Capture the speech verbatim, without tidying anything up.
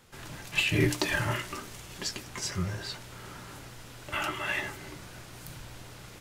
shave down. Just get some of this out of my